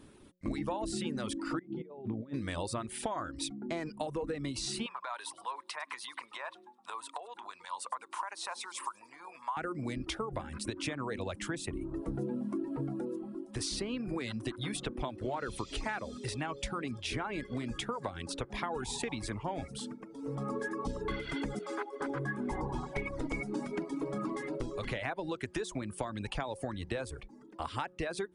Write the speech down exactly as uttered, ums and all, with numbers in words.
We've all seen those creaky old windmills on farms, and although they may seem about as low-tech as you can get, those old windmills are the predecessors for new modern wind turbines that generate electricity. The same wind that used to pump water for cattle is now turning giant wind turbines to power cities and homes. Okay, have a look at this wind farm in the California desert. A hot desert